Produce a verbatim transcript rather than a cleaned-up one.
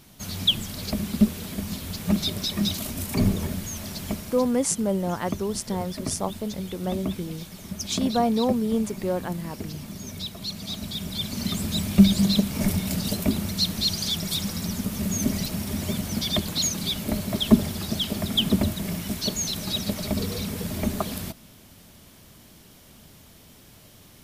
Though Miss Milner at those times was softened into melancholy, she by no means appeared unhappy.